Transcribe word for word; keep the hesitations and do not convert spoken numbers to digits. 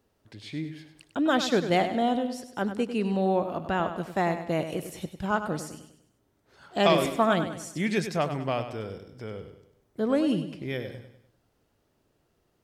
The Chiefs? I'm not sure that matters. I'm thinking more about the fact that it's hypocrisy at oh, its finest. You're just talking about the, the... The league. Yeah.